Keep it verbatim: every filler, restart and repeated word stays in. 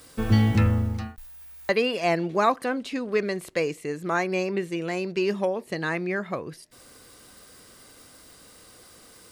And welcome to Women's Spaces. My name is Elaine B. Holtz, and I'm your host.